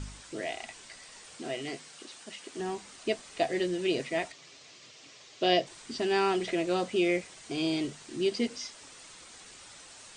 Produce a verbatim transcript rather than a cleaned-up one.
track. No, I didn't. Just pushed it. No. Yep, got rid of the video track. But, so now I'm just going to go up here and mute it.